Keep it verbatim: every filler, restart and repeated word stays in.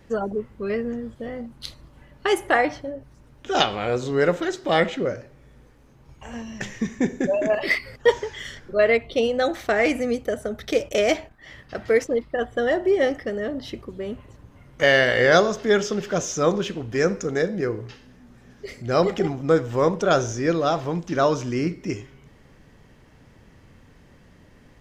Lá depois, mas é... Faz parte, né? Tá, mas a zoeira faz parte, ué. Agora, agora quem não faz imitação, porque é, a personificação é a Bianca, né? Do Chico Bento. É, ela a personificação do Chico Bento, né, meu? Não, porque nós vamos trazer lá, vamos tirar os leites.